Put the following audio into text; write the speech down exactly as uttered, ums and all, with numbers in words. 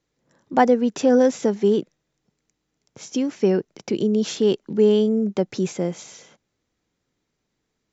but the retailers surveyed still failed to initiate weighing the pieces